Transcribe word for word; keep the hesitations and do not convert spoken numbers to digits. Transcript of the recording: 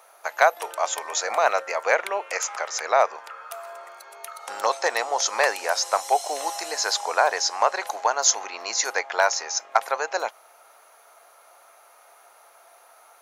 a Cato a solo semanas de haberlo excarcelado. No tenemos medias, tampoco útiles escolares. Madre cubana sobre inicio de clases a través de la